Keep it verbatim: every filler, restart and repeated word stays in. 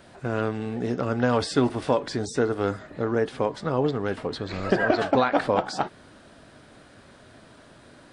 Um, it, I'm now a silver fox instead of a, a red fox. No, I wasn't a red fox, was I? I was, I was a black fox.